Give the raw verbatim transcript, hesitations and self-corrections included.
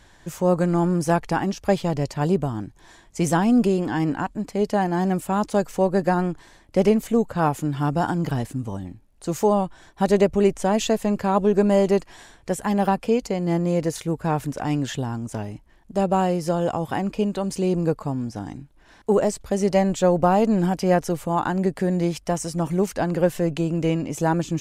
vorgenommen, sagte ein Sprecher der Taliban. Sie seien gegen einen Attentäter in einem Fahrzeug vorgegangen, der den Flughafen habe angreifen wollen. Zuvor hatte der Polizeichef in Kabul gemeldet, dass eine Rakete in der Nähe des Flughafens eingeschlagen sei. Dabei soll auch ein Kind ums Leben gekommen sein. U S-Präsident Joe Biden hatte ja zuvor angekündigt, dass es noch Luftangriffe gegen den Islamischen